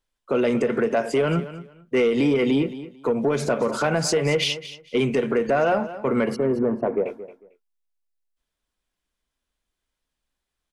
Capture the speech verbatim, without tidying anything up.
con la interpretación de Eli Eli, compuesta por Hannah Senesh e interpretada por Mercedes Benzaquer.